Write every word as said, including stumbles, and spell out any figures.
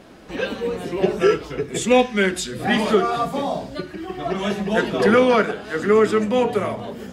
Slopmutsen, vliegt goed. De kloor, de kloor is een boterham.